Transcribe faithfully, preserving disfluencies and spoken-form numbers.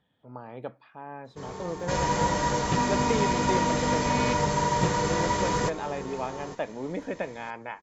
ไม้กับผ้าใช่ไหมเออก็ได้แล้วธีมธีมมันจะเป็นมันจะเป็นอะไรดีวะงานแต่งมุ้ยไม่เคยแต่งงานอ่ะ